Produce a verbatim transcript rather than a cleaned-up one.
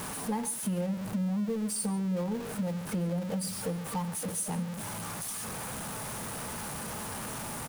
Last year, the number was so low that they let us put tax exempt.